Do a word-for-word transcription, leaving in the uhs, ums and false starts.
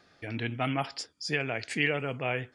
Ja, denn man macht sehr leicht Fehler dabei.